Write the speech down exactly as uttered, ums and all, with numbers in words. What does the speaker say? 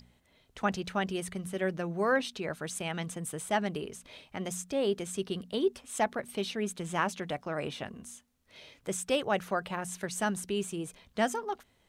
twenty twenty is considered the worst year for salmon since the seventies, and the state is seeking eight separate fisheries disaster declarations. The statewide forecast for some species doesn't look